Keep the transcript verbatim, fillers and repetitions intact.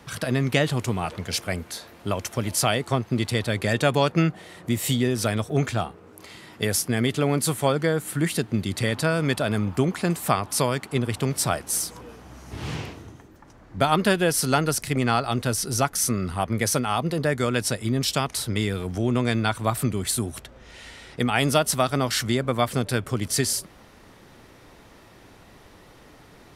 hat einen Geldautomaten gesprengt. Laut Polizei konnten die Täter Geld erbeuten, wie viel sei noch unklar. Ersten Ermittlungen zufolge flüchteten die Täter mit einem dunklen Fahrzeug in Richtung Zeitz. Beamte des Landeskriminalamtes Sachsen haben gestern Abend in der Görlitzer Innenstadt mehrere Wohnungen nach Waffen durchsucht. Im Einsatz waren auch schwer bewaffnete Polizisten.